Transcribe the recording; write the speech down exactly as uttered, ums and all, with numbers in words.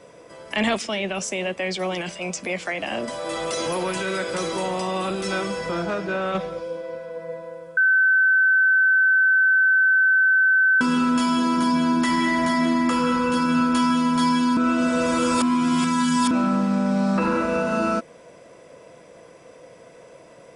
And hopefully they'll see that there's really nothing to be afraid of.